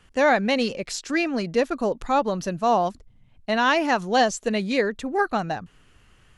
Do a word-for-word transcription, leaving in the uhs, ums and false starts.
There are many extremely difficult problems involved, and I have less than a year to work on them.